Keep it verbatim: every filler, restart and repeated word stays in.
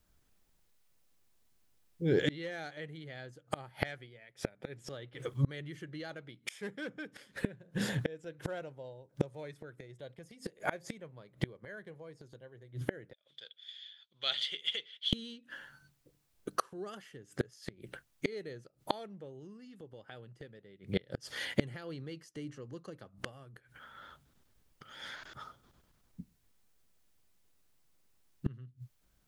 Yeah, and he has a heavy accent. It's like, man, you should be on a beach. It's incredible the voice work that he's done because he's. I've seen him like do American voices and everything. He's very talented, but he crushes this scene. It is unbelievable how intimidating he is and how he makes Daedra look like a bug. Mm-hmm.